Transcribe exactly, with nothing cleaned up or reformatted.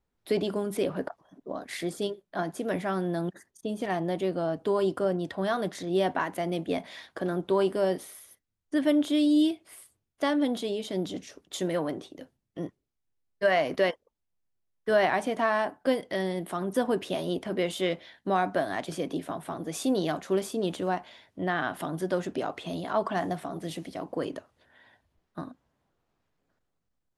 最低工资也会高很多，时薪啊、呃基本上能新西兰的这个多一个你同样的职业吧，在那边可能多一个四四分之一、三分之一甚至出是没有问题的。嗯，对对对，而且它更嗯房子会便宜，特别是墨尔本啊这些地方房子，悉尼要除了悉尼之外，那房子都是比较便宜，奥克兰的房子是比较贵的。嗯。